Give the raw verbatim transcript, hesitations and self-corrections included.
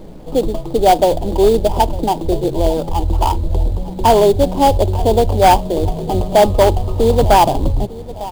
together and glue the hex nut digit layer on top. I laser cut acrylic washers and thread bolts through the bottom.